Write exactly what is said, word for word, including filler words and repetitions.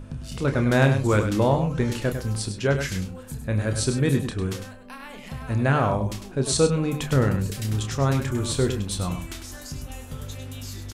like a man who had long been kept in subjection and had submitted to it, and now had suddenly turned and was trying to assert himself.